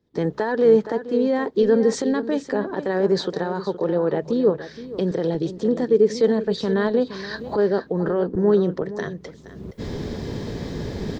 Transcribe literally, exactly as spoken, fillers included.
sustentable de esta actividad y donde Selnapesca, a través de su trabajo colaborativo entre las distintas direcciones regionales, juega un rol muy importante.